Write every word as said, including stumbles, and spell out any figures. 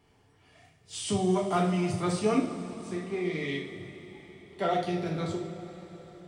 Su administración, sé que cada quien tendrá su